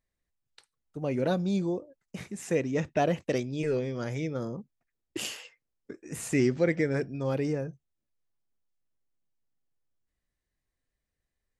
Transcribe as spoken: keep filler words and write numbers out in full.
Tu mayor amigo sería estar estreñido, me imagino, ¿no? Sí, porque no, no harías.